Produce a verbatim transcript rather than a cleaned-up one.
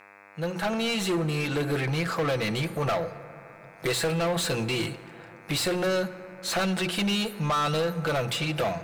नोंथांनि जिउनि लोगोरिनि खावलायनायनि उनाव बिसोरनाव सोंदि बिसोरनो सानरिखिनि मानो गोनांथि दं।